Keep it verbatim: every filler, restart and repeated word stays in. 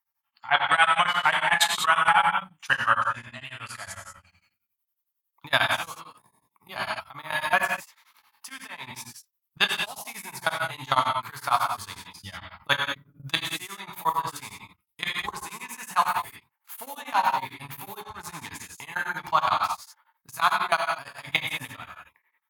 I'd rather much, I'd actually rather have Trey Burke than any of those guys. Yeah, so, yeah. I mean, that's two things. This whole season's going to hinge on Kristaps Porzingis. Yeah. Like, the ceiling for this team. If Porzingis is healthy, fully healthy, and fully Porzingis is entering the playoffs, it's not going to be against anybody.